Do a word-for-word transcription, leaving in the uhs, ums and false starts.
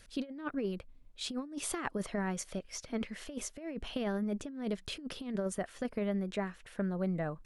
She did not read. She only sat with her eyes fixed, and her face very pale in the dim light of two candles that flickered in the draught from the window.